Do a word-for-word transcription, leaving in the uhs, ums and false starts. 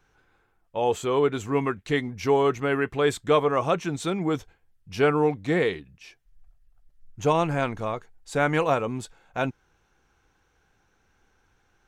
Also, it is rumored King George may replace Governor Hutchinson with General Gage. John Hancock, Samuel Adams, and